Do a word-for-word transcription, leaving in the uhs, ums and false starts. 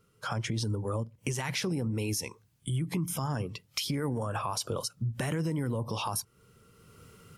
countries in the world is actually amazing. You can find tier one hospitals better than your local hospital.